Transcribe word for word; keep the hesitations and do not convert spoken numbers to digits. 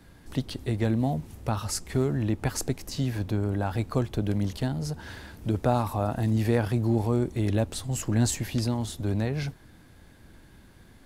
Également parce que les perspectives de la récolte deux mille quinze, de par un hiver rigoureux et l'absence ou l'insuffisance de neige,